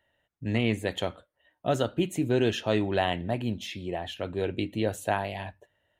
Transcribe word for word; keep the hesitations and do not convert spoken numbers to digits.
Nézze csak, az a pici vörös hajú lány megint sírásra görbíti a száját.